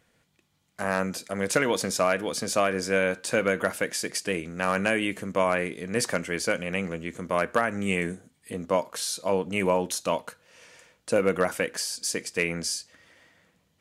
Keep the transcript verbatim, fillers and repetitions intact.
And I'm going to tell you what's inside. What's inside is a TurboGrafx sixteen. Now, I know you can buy, in this country, certainly in England, you can buy brand new, in box, old, new old stock TurboGrafx sixteens